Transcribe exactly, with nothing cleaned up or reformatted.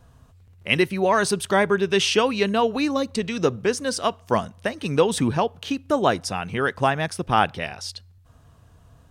And if you are a subscriber to this show, you know we like to do the business up front, thanking those who help keep the lights on here at Climax the Podcast.